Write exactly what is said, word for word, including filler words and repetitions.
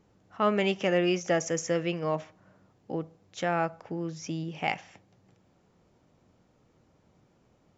how many calories does a serving of Ochazuke have